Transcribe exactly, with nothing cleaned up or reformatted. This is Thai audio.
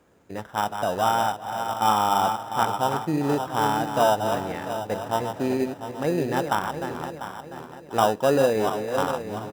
นะครับแต่ว่าอ่าทางห้องที่ลูกค้าจองมาเนี่ยเป็นห้องที่ไม่มีหน้าต่างนะครับเราก็เลยถามว่า